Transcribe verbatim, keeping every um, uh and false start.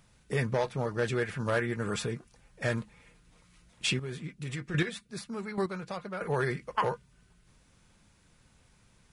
in Baltimore, graduated from Rider University, and she was. Did you produce this movie we're going to talk about, or? or